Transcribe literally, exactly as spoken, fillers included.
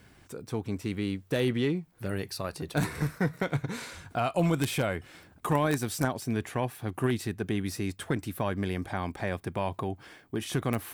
t- Talking T V debut. Very excited. uh, on with the show. Cries of snouts in the trough have greeted the B B C's twenty-five million pounds payoff debacle, which took on a